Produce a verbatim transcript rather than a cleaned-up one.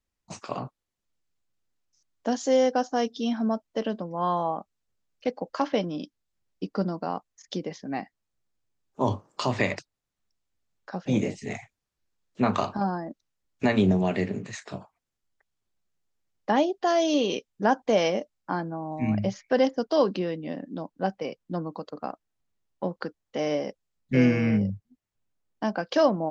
ますか？私が最近ハマってるのは、結構カフェに行くのが好きですね。あ、カフェ。いいカフェに。ですね。なんか、はい。何飲まれるんですか？大体、ラテ、あの、エうん。スプレッソと牛乳のラテ飲むことが多くって、で、うん。なんか今日